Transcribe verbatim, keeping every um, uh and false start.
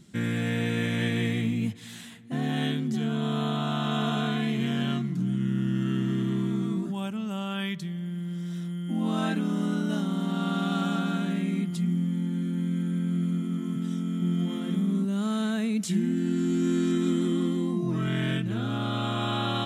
And I am blue. What'll I do? What'll I do? What'll I do when I